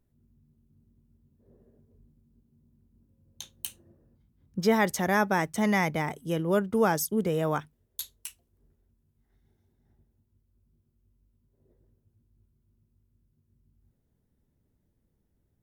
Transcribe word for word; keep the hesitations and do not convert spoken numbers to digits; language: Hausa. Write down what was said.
Jihar Taraba tana da yalwar duwatsu da yawa.